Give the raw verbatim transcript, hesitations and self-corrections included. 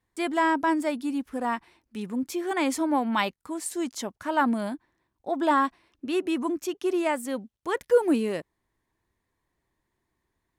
जेब्ला बानजायगिरिफोरा बिबुंथि होनाय समाव माइकखौ सुइट्च अफ खालामो, अब्ला बे बिबुंथिगिरिया जोबोद गोमोयो।